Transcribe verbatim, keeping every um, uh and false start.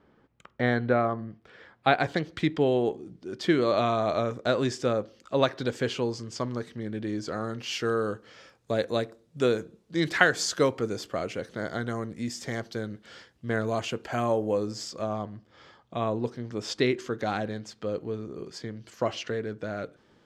And um, I, I think people, too, uh, uh, at least uh, elected officials in some of the communities are unsure, like like the the entire scope of this project. I, I know in East Hampton, Mayor LaChapelle was um, uh, looking to the state for guidance, but was seemed frustrated that